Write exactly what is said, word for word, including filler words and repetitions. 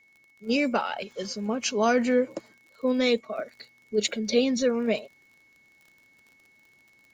Nearby is the much larger Hulne Park, which contains the remains.